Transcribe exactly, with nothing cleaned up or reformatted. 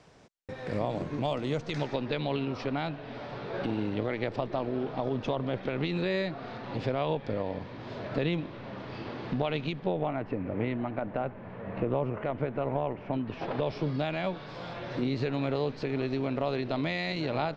Però vamos, molt, jo estic molt content, molt il·lusionat i jo crec que falta algun, algun xor més per vindre i fer alguna cosa, però tenim un bon equip, bona gent. A mi m'ha encantat que dos que han fet el gol són dos sub dinou i és el número dotze que li diuen Rodri també i l'altre.